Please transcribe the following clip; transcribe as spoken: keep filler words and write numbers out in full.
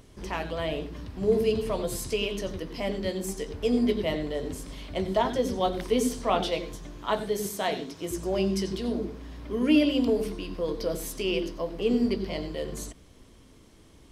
Tagline, moving from a state of dependence to independence, and that is what this project at this site is going to do, really move people to a state of independence.